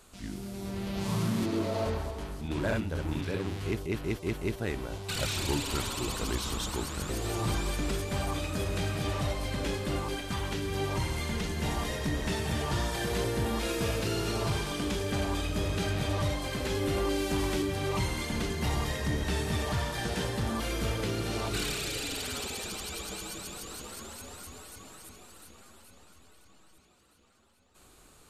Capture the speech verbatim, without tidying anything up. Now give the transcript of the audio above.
noranta punt zero F M. Escolta el que més s'escolta.